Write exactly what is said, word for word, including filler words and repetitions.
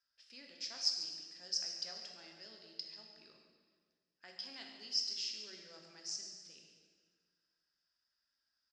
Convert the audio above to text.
Fear to trust me because I doubt my ability to help you. I can at least assure you of my sympathy."